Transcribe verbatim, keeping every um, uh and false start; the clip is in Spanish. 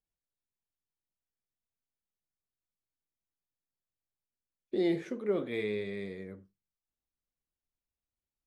Sí, yo creo que